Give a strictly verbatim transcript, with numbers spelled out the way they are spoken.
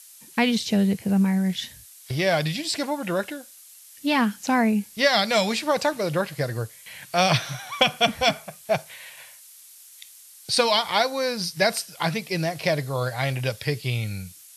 I just chose it because I'm Irish. Yeah. Did you skip over director? Yeah. Sorry. Yeah. No, we should probably talk about the director category. Uh, so I, I was, that's, I think in that category, I ended up picking